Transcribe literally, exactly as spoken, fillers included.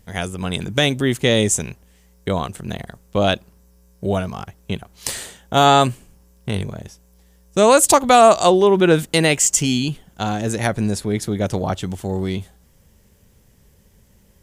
or has the money in the bank briefcase, and go on from there. But what am I? You know. Um, anyways. So let's talk about a little bit of N X T uh, as it happened this week. So we got to watch it before we